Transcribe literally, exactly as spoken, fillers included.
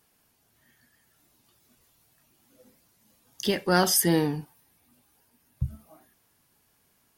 Get well soon!